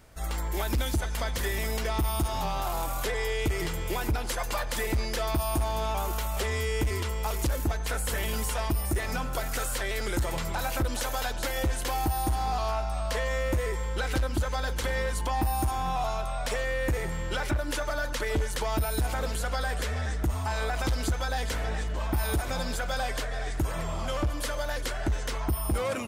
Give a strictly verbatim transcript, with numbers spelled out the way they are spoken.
One down shop a ding dong, hey. One down shop a ding dong, hey. I'll tell but the same song, yeah, no but the same. Look up, a lot of them shop like baseball, hey. Lot of them shop like baseball, hey. Lot of them shop like baseball, a lot of them shop like, a lot of them shop like, a lot of them shop like, no them shop like, no them.